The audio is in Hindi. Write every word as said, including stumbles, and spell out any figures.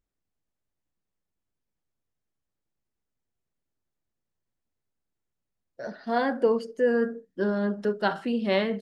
हाँ दोस्त, अ, तो काफी हैं